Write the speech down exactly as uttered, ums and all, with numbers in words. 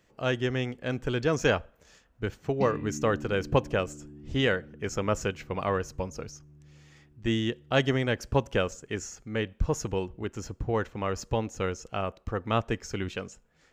iGaming Intelligentsia. Before we start today's podcast, here is a message from our sponsors. The iGaming Next podcast is made possible with the support from our sponsors at Pragmatic Solutions.